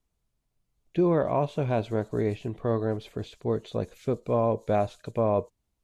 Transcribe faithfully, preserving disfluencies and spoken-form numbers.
Dewar also has recreation programs for sports like football, basketball,